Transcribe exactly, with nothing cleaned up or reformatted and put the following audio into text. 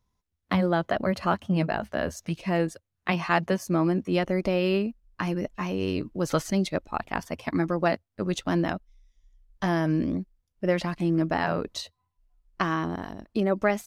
I love that we're talking about this because I had this moment the other day. I, I was listening to a podcast. I can't remember what which one though. Um, but they were talking about, uh, you know, breast